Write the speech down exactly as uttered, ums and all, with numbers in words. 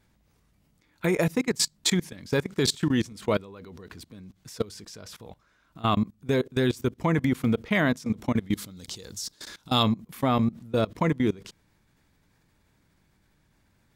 I, I think it's two things. I think there's two reasons why the Lego brick has been so successful. Um, there, there's the point of view from the parents and the point of view from the kids. Um, from the point of view of the